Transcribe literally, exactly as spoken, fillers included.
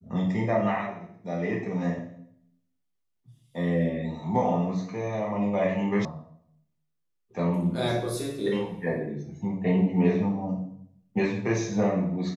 não entenda nada da letra, né? É, bom, a música é uma linguagem universal. Então, É, com certeza. entende, velho, você entende mesmo, mesmo precisando buscar.